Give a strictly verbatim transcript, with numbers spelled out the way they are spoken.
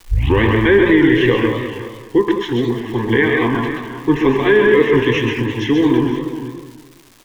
Sein allmählicher Rückzug vom Lehramt und von allen öffentlichen Funktionen